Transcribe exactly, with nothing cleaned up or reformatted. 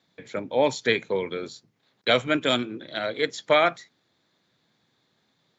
from all stakeholders, government on uh, its part,